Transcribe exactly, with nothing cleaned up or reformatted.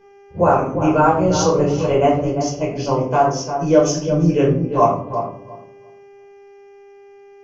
Quan divaga sobre frenètics exaltats i els que miren tort.